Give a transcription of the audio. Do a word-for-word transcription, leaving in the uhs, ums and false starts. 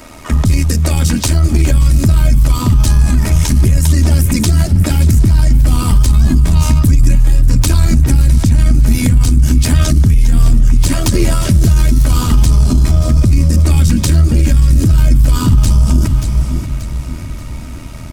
И ты тоже чемпион лайфа. Если достигать так скайпа, выиграй этот тайм, как чемпион, чемпион, чемпион лайфа. И ты тоже чемпион лайфа.